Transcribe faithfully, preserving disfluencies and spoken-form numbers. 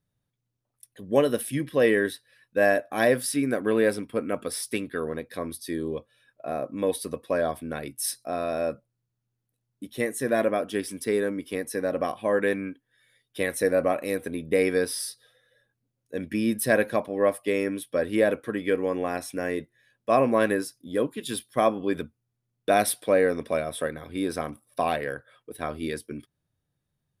one of the few players that I've seen that really hasn't putting up a stinker when it comes to uh, most of the playoff nights. Uh, you can't say that about Jason Tatum. You can't say that about Harden. You can't say that about Anthony Davis. Embiid's had a couple rough games, but he had a pretty good one last night. Bottom line is, Jokic is probably the best player in the playoffs right now. He is on fire with how he has been